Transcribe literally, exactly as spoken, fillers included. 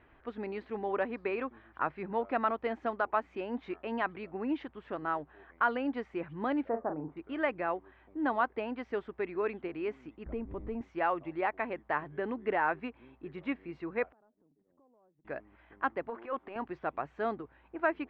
O ministro Moura Ribeiro afirmou que a manutenção da paciente em abrigo institucional, além de ser manifestamente ilegal, não atende seu superior interesse e tem potencial de lhe acarretar dano grave e de difícil reparação psicológica. Até porque o tempo está passando e vai ficar